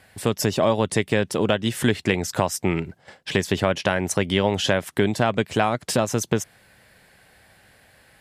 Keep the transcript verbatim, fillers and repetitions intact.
vierzig-Euro-Ticket oder die Flüchtlingskosten. Schleswig-Holsteins Regierungschef Günther beklagt, dass es bis